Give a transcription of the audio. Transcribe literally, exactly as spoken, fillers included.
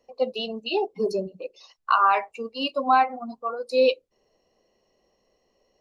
একটা ডিম দিয়ে ভেজে নিবে। আর যদি তোমার মনে করো যে